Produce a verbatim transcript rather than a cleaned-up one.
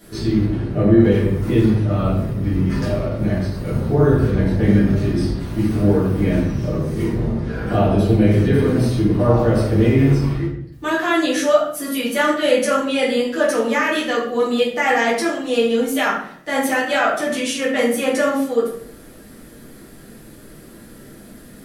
See, uh, rebate in uh, the uh, next uh, quarter. The next payment is before the end of April. Uh, this will make a difference to hard-pressed Canadians. Mark Carney 说，此举将对正面临各种压力的国民带来正面影响，但强调这只是本届政府